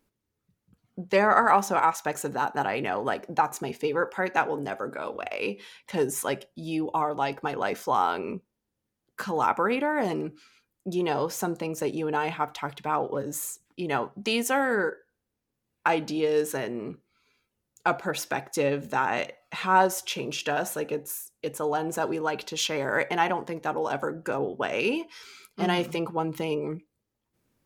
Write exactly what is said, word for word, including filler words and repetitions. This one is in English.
there are also aspects of that that I know, like, that's my favorite part that will never go away, because, like, you are, like, my lifelong collaborator. And, you know, some things that you and I have talked about was, you know, these are ideas and a perspective that has changed us. Like, it's it's a lens that we like to share, and I don't think that'll ever go away. Mm-hmm. And I think one thing